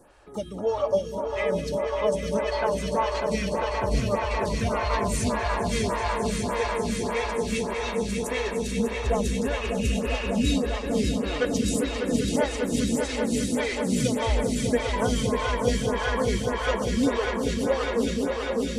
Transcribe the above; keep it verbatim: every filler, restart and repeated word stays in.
Cut the water over damage. Rusty with a thousand rocks again. Let you see, let you pass, let you see, let you see.